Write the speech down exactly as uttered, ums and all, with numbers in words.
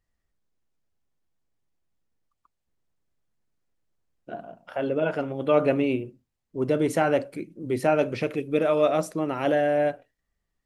خلي بالك الموضوع جميل، وده بيساعدك بيساعدك بشكل كبير قوي اصلا على